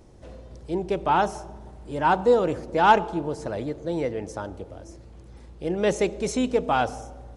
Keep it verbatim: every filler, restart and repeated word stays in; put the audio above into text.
इनके पास इरादे और इख्तियार की वो सलाहियत नहीं है जो इंसान के पास है। इनमें से किसी के पास